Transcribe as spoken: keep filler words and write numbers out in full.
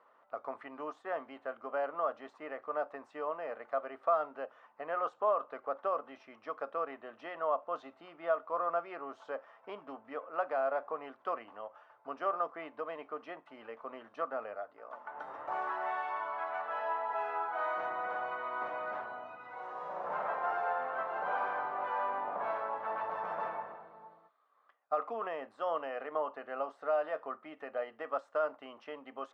La Confindustria invita il governo a gestire con attenzione il Recovery Fund e nello sport quattordici giocatori del Genoa positivi al coronavirus, in dubbio la gara con il Torino. Buongiorno, qui Domenico Gentile con il Giornale Radio. Alcune zone remote dell'Australia colpite dai devastanti incendi boschivi